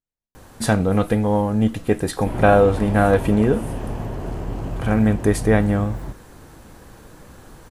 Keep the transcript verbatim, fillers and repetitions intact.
No tengo ni tiquetes comprados ni nada definido. Realmente este año